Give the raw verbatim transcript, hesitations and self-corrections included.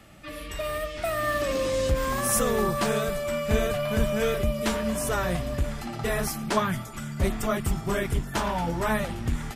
So hurt, hurt, hurt, hurt inside. That's why I try to break it all right.